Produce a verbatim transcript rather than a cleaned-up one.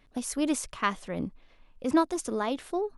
My sweetest Catherine, is not this delightful?